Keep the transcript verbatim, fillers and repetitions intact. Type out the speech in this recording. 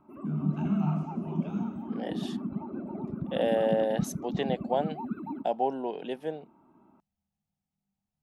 ماشي. آه سبوتينيك واحد، ابولو احداشر،